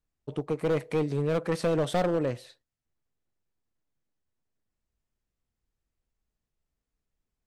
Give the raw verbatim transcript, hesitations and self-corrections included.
¿O tú qué crees? ¿Que el dinero crece de los árboles?